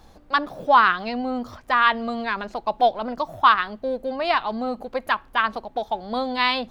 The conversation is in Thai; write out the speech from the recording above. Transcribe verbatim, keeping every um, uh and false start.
มันขวางไงมึงจานมึงอ่ะมันสกปรกแล้วมันก็ขวางกูกูไม่อยากเอามือกูไปจับจานสกปรกของมึงไง